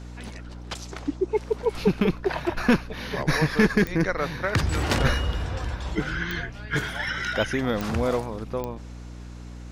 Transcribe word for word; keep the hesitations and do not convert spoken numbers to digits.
Vamos, tienen que arrastrarse. Casi me muero por todo.